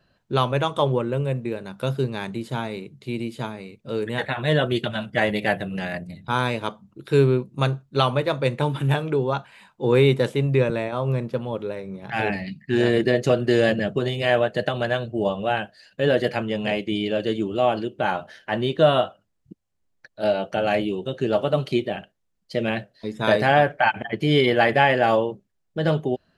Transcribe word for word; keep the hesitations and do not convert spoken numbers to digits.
เราไม่ต้องกังวลเรื่องเงินเดือนอ่ะก็คืองานที่ใช่ที่ที่ใช่เออเนี่ย มันจะทำให้เรามีกำลังใจในการทำงานไงใช่ครับคือมันเราไม่จำเป็นต้องมานั่งดูว่าโอ้ยจะสิ้นเดือนแล้วเงินจะหมดอะไรอย่างเงี้ยใช่เออคือใช่เดือนชนเดือนเนี่ยพูดง่ายๆว่าจะต้องมานั่งห่วงว่าเฮ้ยเราจะทำยังไงดีเราจะอยู่รอดหรือเปล่าอันนี้ก็เอ่อกระไรอยู่ก็คือเราก็ต้องคิดอ่ะใช่ไหมใช่ใช่แต่ถ้าใช่ตราบใดที่รายได้เราไม่ต้องกลัว